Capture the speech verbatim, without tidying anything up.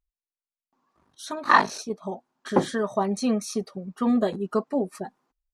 生态系统只是环境系统中的一个部分。